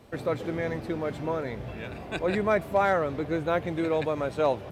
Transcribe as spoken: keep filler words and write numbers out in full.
Starts demanding too much money. Yeah. Well, you might fire him because I can do it all by myself.